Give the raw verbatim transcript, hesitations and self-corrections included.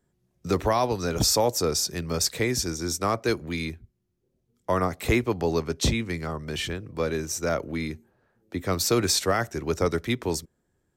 The problem that assaults us in most cases is not that we are not capable of achieving our mission, but is that we become so distracted with other people's